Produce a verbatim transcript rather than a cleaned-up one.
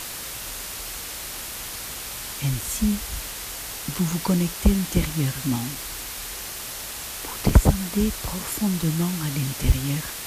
Ainsi, vous vous connectez intérieurement. Vous descendez profondément à l'intérieur